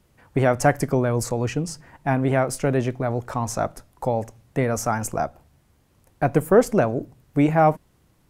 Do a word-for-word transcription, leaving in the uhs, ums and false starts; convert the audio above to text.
We have tactical level solutions, and we have strategic level concept called Data Science Lab. At the first level, we have